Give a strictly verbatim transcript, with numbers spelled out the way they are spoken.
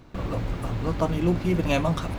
แล้วแล้วตอนนี้ลูกพี่เป็นไงบ้างครับ